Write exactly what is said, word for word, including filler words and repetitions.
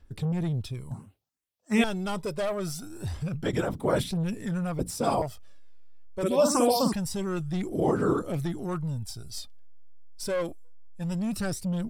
committing to. And not that that was a big enough question in and of itself, but let's also consider the order of the ordinances. So in the New Testament,